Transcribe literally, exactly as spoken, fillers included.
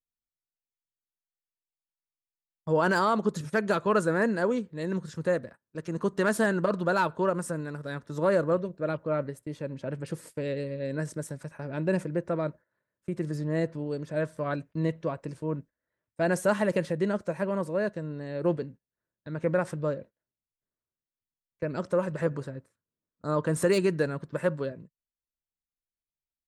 هو انا اه ما كنتش بشجع كوره زمان قوي لان ما كنتش متابع، لكن كنت مثلا برضو بلعب كوره. مثلا انا كنت أنا كنت صغير برضو كنت بلعب كوره على البلاي ستيشن، مش عارف بشوف آه، ناس مثلا فاتحه عندنا في البيت طبعا في تلفزيونات ومش عارف، وعلى النت وعلى التليفون. فانا الصراحه اللي كان شادني اكتر حاجه وانا صغير كان آه، روبن لما كان بيلعب في البايرن. كان اكتر واحد بحبه ساعتها. اه وكان سريع جدا، انا كنت بحبه يعني.